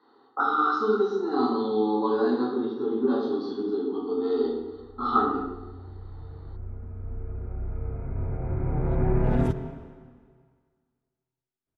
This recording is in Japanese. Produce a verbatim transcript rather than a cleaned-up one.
ああ、そうですね。あの、ま、大学で一人暮らしをするということで、はい。